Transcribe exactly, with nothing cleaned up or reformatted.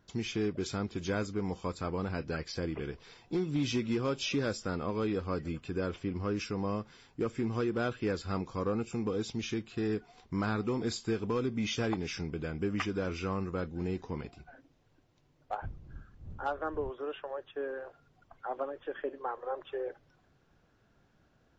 میشه به سمت جذب مخاطبان حد اکثری بره. این ویژگی ها چی هستن آقای هادی که در فیلم های شما یا فیلم های برخی از همکارانتون باعث میشه که مردم استقبال بیشتری نشون بدن، به ویژه در ژانر و گونه کمدی؟ بله، عرضم به حضور شما که اولا که خیلی ممنونم که